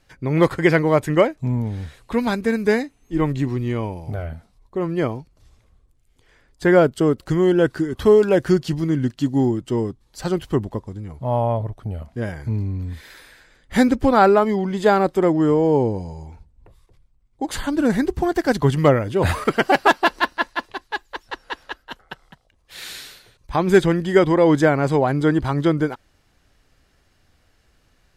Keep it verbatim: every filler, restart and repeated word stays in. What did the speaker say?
넉넉하게 잔 것 같은 걸? 음. 그러면 안 되는데? 이런 기분이요. 네. 그럼요. 제가 저 금요일날 그 토요일날 그 기분을 느끼고 저 사전 투표를 못 갔거든요. 아 그렇군요. 예. 음. 핸드폰 알람이 울리지 않았더라고요. 꼭 사람들은 핸드폰할 때까지 거짓말을 하죠. 밤새 전기가 돌아오지 않아서 완전히 방전된